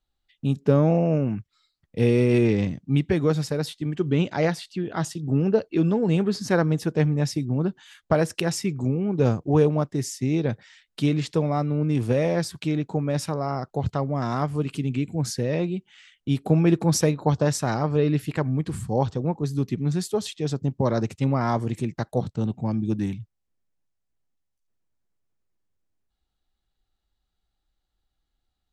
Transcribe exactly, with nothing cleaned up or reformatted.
Então, é, me pegou essa série, assisti muito bem. Aí assisti a segunda. Eu não lembro, sinceramente, se eu terminei a segunda. Parece que é a segunda, ou é uma terceira, que eles estão lá no universo, que ele começa lá a cortar uma árvore que ninguém consegue. E como ele consegue cortar essa árvore, ele fica muito forte, alguma coisa do tipo. Não sei se tu assistiu essa temporada que tem uma árvore que ele tá cortando com um amigo dele.